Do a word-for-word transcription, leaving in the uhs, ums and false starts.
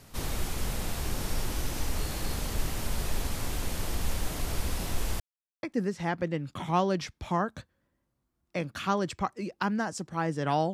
The fact that this happened in College Park and College Park, I'm not surprised at all.